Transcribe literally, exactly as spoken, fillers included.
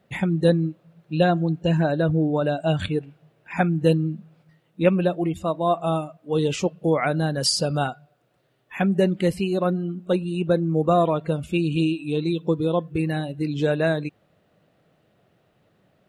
حمدا لا منتهى له ولا آخر، حمدا يملأ الفضاء ويشق عنان السماء، حمدا كثيرا طيبا مباركا فيه يليق بربنا ذي الجلال